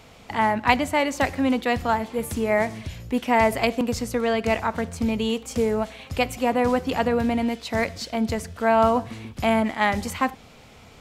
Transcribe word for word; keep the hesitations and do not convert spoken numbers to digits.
Um, I decided to start coming to Joyful Life this year because I think it's just a really good opportunity to get together with the other women in the church and just grow and um, just have